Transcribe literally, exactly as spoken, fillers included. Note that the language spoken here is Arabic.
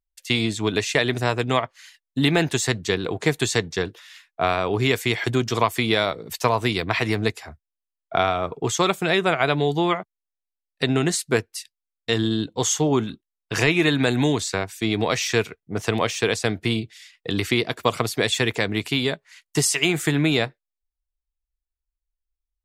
تيز والأشياء اللي مثل هذا النوع لمن تسجل وكيف تسجل، آه وهي في حدود جغرافية افتراضية ما حد يملكها. آه وسولفنا أيضا على موضوع أنه نسبة الأصول غير الملموسة في مؤشر مثل مؤشر إس إم بي اللي فيه أكبر خمسمائة شركة أمريكية، تسعين بالمئة